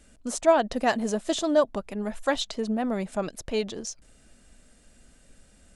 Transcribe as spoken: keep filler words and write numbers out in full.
Lestrade took out his official notebook and refreshed his memory from its pages.